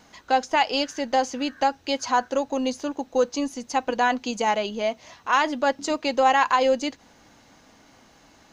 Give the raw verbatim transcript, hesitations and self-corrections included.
कक्षा एक से दसवीं तक के छात्रों को निःशुल्क कोचिंग शिक्षा प्रदान की जा रही है। आज बच्चों के द्वारा आयोजित